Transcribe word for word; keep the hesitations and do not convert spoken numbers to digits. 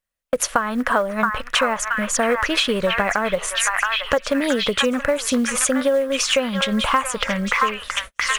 Its fine color and picturesqueness are appreciated by artists, but to me the juniper seems a singularly strange and taciturn tree.